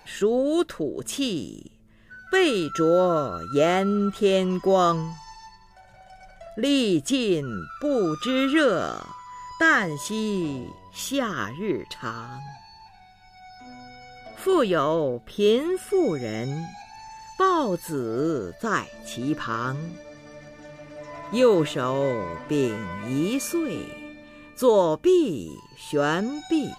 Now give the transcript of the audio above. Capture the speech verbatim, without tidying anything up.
属土气，背着炎天光。历尽不知热，但惜夏日长。复有贫妇人，抱子在其旁。右手秉一穗，左臂悬臂